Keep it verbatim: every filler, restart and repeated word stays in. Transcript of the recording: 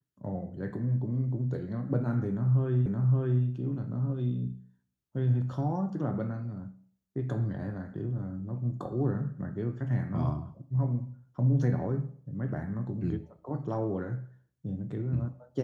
Ồ, vậy cũng cũng cũng tiện á. Bên anh thì nó hơi nó hơi kiểu là nó hơi hơi, hơi khó, tức là bên anh là cái công nghệ là kiểu là nó cũng cũ rồi đó, mà kiểu khách hàng nó Ờ. cũng không không muốn thay đổi. Thì mấy bạn nó cũng kiểu Ừ. là có lâu rồi đó, thì nó kiểu Ừ. nó